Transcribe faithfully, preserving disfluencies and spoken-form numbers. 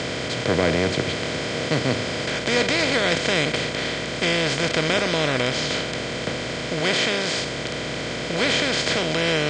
to provide answers. The idea here, I think, is that the metamonadist wishes wishes to live